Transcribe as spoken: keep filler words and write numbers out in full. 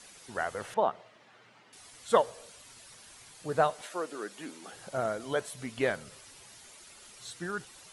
rather fun. So, without further ado, uh, let's begin. Spirit,